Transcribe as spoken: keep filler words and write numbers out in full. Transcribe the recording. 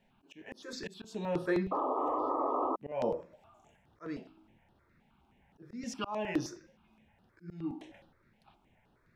It's just, it's just another thing, bro. I mean, these guys who